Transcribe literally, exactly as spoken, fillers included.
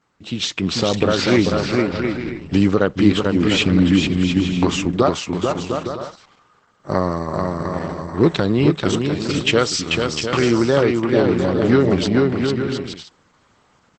политическим соображениям в европейских государствах, а, вот они, вот они сейчас, сейчас проявляют в полном объеме